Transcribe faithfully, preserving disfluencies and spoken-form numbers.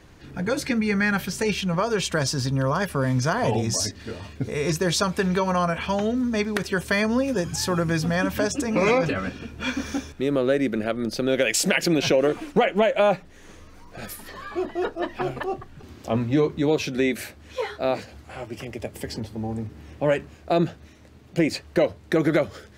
A ghost can be a manifestation of other stresses in your life or anxieties. Oh my God. Is there something going on at home, maybe with your family, that sort of is manifesting? Oh, damn it. Me and my lady have been having something like smacks him in the shoulder. Right, right, uh... um, you, you all should leave. Yeah. Uh, oh, we can't get that fixed until the morning. All right, um, please, go, go, go, go.